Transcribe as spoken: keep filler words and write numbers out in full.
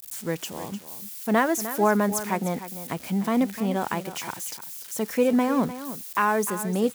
ritual. When I was four months pregnant, I couldn't find a prenatal I could trust, so I created my own. Ours is made